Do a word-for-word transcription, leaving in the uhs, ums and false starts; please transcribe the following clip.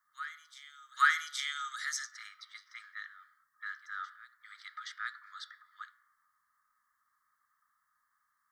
Why did you, why did you hesitate? Did you think that, that um, you would get pushed back or most people would?